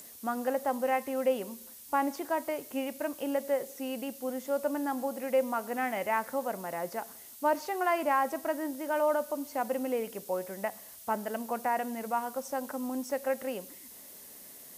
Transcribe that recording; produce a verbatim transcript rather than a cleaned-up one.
മംഗലത്തമ്പുരാട്ടിയുടെയും പനച്ചിക്കാട്ട് കിഴിപ്രം ഇല്ലത്ത് C D Purushothaman നമ്പൂതിരിയുടെ മകനാണ് രാഘവവർമ്മ രാജ. വർഷങ്ങളായി രാജപ്രതിനിധികളോടൊപ്പം ശബരിമലയിലേക്ക് പോയിട്ടുണ്ട്. പന്തളം കൊട്ടാരം നിർവാഹക സംഘം മുൻ സെക്രട്ടറിയും